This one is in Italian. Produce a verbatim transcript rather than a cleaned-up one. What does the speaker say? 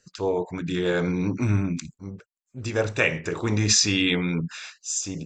molto, come dire, mm, mm, divertente, quindi si, mm, si